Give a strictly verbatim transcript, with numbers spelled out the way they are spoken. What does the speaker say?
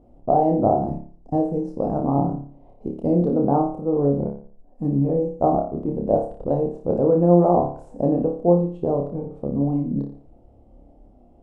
By and by, as he swam on, he came to the mouth of the river, and here he thought would be the best place, for there were no rocks, and it afforded shelter from the wind.